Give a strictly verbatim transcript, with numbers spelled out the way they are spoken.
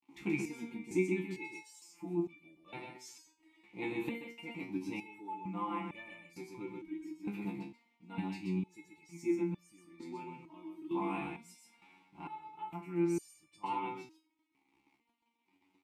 twenty-seven consecutive four backs, and in fact, Kaka was named for nine games, this was pretty significant. nineteen sixty-seven series win over the Lions. Uh, after his retirement,